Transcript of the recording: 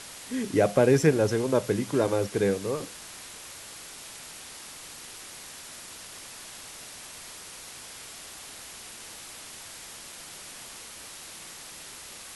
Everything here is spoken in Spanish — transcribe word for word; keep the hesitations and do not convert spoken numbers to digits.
Y aparece en la segunda película más, creo, ¿no?